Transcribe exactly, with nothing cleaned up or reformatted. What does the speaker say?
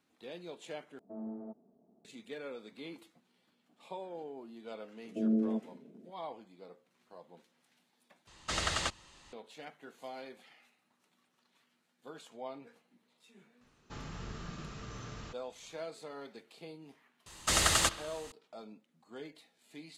Daniel chapter, if you get out of the gate, oh, you got a major problem. Wow, have you got a problem. Daniel chapter five, verse one. Belshazzar the king held a great feast